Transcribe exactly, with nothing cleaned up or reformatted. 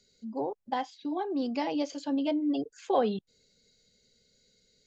amigo da sua amiga e essa sua amiga nem foi.